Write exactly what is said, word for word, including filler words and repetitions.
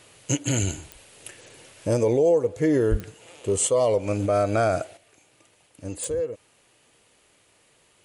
And the Lord appeared to Solomon by night and said,